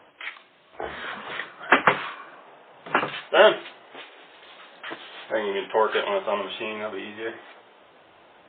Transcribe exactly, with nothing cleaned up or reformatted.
Done. I can even torque it when it's on the machine, that'll be easier.